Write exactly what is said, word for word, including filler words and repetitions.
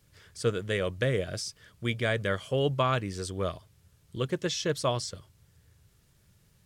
so that they obey us, we guide their whole bodies as well. Look at the ships also.